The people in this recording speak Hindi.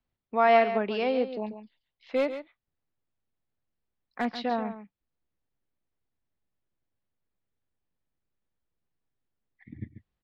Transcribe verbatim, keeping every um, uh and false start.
वाह यार, बढ़िया है ये तो। फिर? अच्छा।